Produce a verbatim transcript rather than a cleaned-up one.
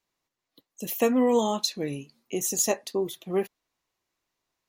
The femoral artery is susceptible to peripheral